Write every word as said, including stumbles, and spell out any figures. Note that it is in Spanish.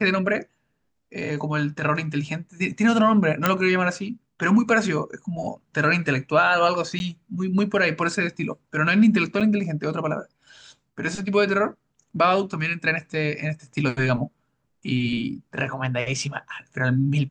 de nombre, eh, como el terror inteligente. Ti- Tiene otro nombre, no lo quiero llamar así, pero es muy parecido. Es como terror intelectual o algo así, muy, muy por ahí, por ese estilo. Pero no es ni intelectual ni inteligente, otra palabra. Pero ese tipo de terror, Babadook también entra en este, en este estilo, digamos. Y recomendadísima, pero al mil